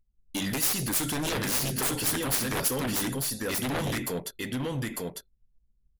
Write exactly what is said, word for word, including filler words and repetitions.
Il décide de soutenir des militants qui se considèrent sans lui et demande des comptes. Et demande des comptes.